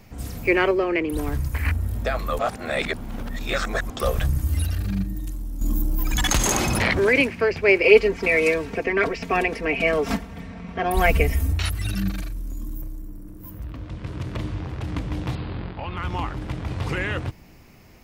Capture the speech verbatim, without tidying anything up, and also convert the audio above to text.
You're not alone anymore. I'm reading first wave agents near you, but they're not responding to my hails. I don't like it. On my mark. Clear.